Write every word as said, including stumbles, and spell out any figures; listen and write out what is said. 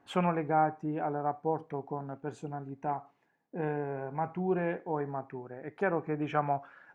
sono legati al rapporto con personalità eh, mature o immature. È chiaro che diciamo